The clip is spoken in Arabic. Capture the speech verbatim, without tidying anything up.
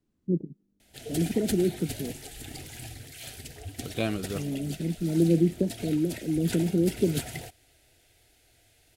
يعني ممكن اخد وش بس جامد ده. مش عارف المعلومة دي صح ولا لا، اللي هو كان اخد وش بس